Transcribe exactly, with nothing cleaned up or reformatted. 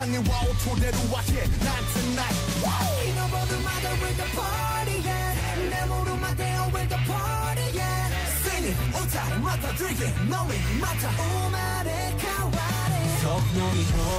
に輪を取れるわけなんてない。日昇るまで with the party yeah 眠るまで with the party yeah Singing 歌うまた drinking 飲みまた生まれ変われその日本